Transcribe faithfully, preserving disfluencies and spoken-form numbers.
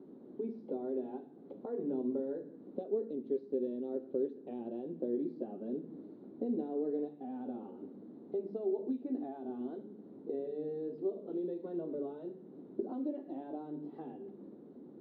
We start at our number that we're interested in, our first add-in, thirty-seven, and now we're going to add on. And so what we can add on is, well, let me make my number line, is I'm going to add on ten.